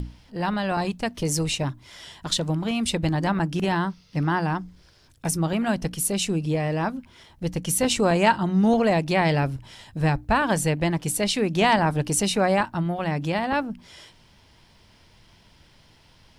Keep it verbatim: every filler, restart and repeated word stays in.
למה לא היית כזושה? עכשיו אומרים שבן אדם מגיע למעלה, אז מראים לו את הכיסא שהוא הגיע אליו, ואת הכיסא שהוא היה אמור להגיע אליו. והפער הזה בין הכיסא שהוא הגיע אליו לכיסא שהוא היה אמור להגיע אליו,